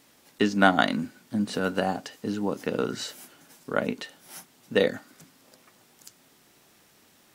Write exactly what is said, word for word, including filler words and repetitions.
is nine, and so that is what goes right there.